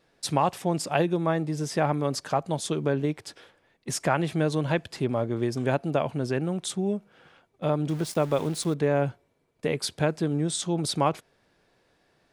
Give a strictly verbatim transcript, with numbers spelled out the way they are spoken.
Smartphones allgemein, dieses Jahr haben wir uns gerade noch so überlegt, ist gar nicht mehr so ein Hype-Thema gewesen. Wir hatten da auch eine Sendung zu. Ähm, du bist da bei uns so der, der Experte im Newsroom. Smartphone